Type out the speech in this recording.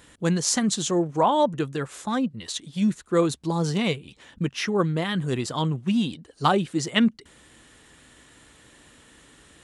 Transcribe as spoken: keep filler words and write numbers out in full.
When the senses are robbed of their fineness, youth grows blasé, mature manhood is ennuied, life is empty.